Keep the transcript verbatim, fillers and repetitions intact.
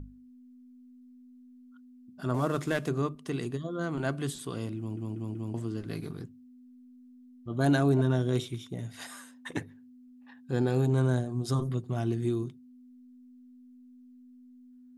انا مرة طلعت جاوبت الإجابة من قبل السؤال من من من من حافظ الإجابات. ببان قوي ان انا غاشش يعني. ببان قوي ان انا مظبط مع اللي بيقول.